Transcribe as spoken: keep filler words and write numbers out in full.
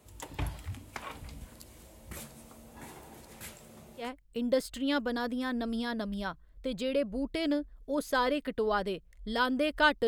इंडस्ट्रियां बना दियां नमियां नमियां ते जेह्ड़े बूह्टे न ओह् सारे कटोआ दे लांदे घट्ट